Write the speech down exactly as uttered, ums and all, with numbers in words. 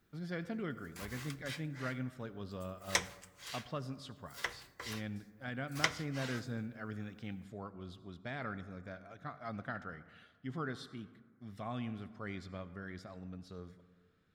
I was gonna say I tend to agree. Like I think I think Dragonflight was a, a, a pleasant surprise, and I'm not saying that as in everything that came before it was was bad or anything like that. On the contrary, you've heard us speak volumes of praise about various elements of